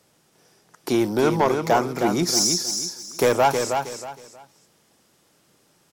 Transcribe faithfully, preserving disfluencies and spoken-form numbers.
Gyn Morgan Rhys, Gerallt.